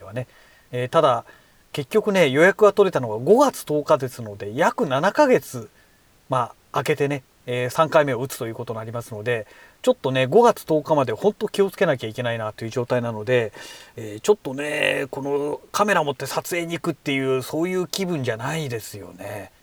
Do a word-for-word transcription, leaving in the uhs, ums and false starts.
はね、えー、ただ結局ね予約が取れたのがごがつとおかですので約ななかげつまあ空けてね、えー、さんかいめを打つということになりますので、ちょっとねごがつとおかまで本当気をつけなきゃいけないなという状態なので、えー、ちょっとねこのカメラ持って撮影に行くっていうそういう気分じゃないですよね。